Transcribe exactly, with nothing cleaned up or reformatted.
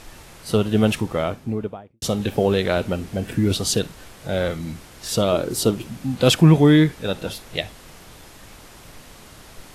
så er det det, man skulle gøre. Nu er det bare ikke sådan, det forelægger, at man, man fyrer sig selv. Øhm, så, så der skulle ryge, eller der, ja,